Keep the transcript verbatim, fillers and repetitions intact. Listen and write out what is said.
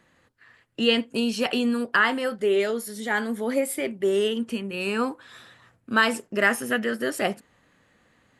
E, en- e, já, e não, ai meu Deus, já não vou receber, entendeu? Mas graças a Deus deu certo.